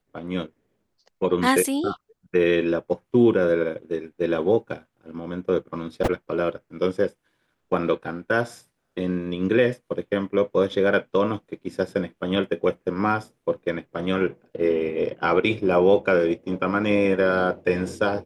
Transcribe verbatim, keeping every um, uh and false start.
español, por un ¿Ah, tema sí? de la postura de la, de- de la boca al momento de pronunciar las palabras. Entonces, cuando cantás en inglés, por ejemplo, podés llegar a tonos que quizás en español te cuesten más, porque en español eh, abrís la boca de distinta manera, tensás